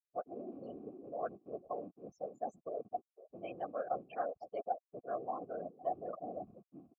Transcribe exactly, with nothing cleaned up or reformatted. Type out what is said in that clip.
what you need in order to be successful in a number of charts. They got to go longer than their own.